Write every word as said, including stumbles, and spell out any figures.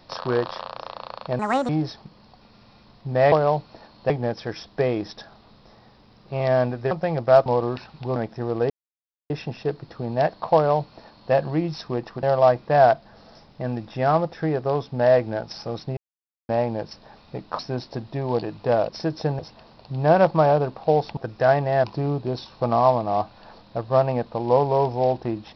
switch, and the way these mag magnets are spaced. And there's something about motors will make the relationship between that coil, that reed switch, when they're like that, and the geometry of those magnets, those magnets, it causes this to do what it does. It sits in this. None of my other pulse the dynamics do this phenomena of running at the low, low voltage